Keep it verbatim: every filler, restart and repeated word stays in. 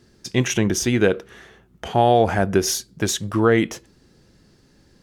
It's interesting to see that Paul had this, this great